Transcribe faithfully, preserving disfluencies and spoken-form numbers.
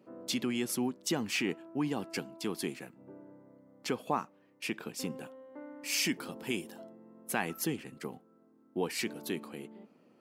基督耶稣降世为要拯救罪人。这话是可信的，是可佩的。在罪人中，我是个罪魁，